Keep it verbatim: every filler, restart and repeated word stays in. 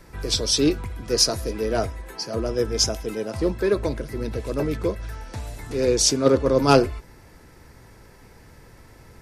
Eso sí, desacelerada. Se habla de desaceleración, pero con crecimiento económico. Eh, si no recuerdo mal,